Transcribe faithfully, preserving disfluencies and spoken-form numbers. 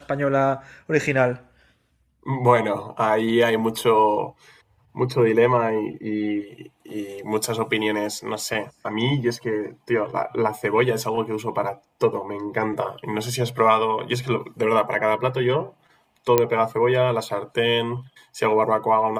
española original? Bueno, ahí hay mucho, mucho dilema y, y, y muchas opiniones, no sé. A mí, yo es que, tío, la, la cebolla es algo que uso para todo, me encanta. Y no sé si has probado, y es que lo, de verdad, para cada plato yo todo me pega cebolla, la sartén, si hago barbacoa hago una